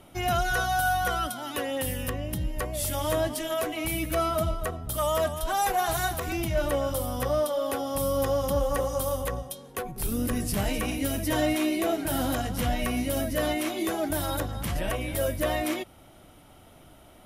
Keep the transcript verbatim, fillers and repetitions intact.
सजनी गो कथा राखियो दूर जाइयो जाइयो ना जाइयो जाइयो ना जाइयो जाइयो।